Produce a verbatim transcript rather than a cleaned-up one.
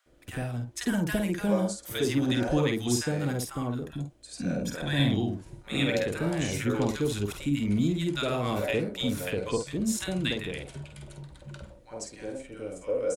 Car, tu sais, dans le temps à l'école, hein, vous faisiez vos dépôts avec vos selles dans la petite enveloppe. C'était bien beau. Mais avec le temps, un jeu concret vous a coûté des milliers de dollars en fait, puis il ne fait pas une scène d'intérêt.